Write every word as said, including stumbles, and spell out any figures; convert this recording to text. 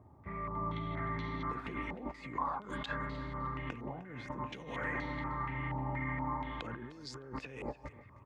If it makes you hurt, then where's the joy? But it is their take.